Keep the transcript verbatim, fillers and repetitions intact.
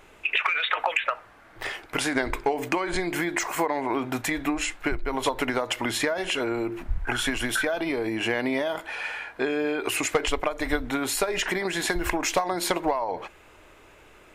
e as coisas estão como estão. Presidente, houve dois indivíduos que foram detidos pelas autoridades policiais, a Polícia Judiciária e G N R, suspeitos da prática de seis crimes de incêndio florestal em Sardual.